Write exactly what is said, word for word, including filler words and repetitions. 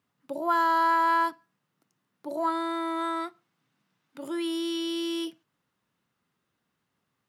Broie, broin, bruit.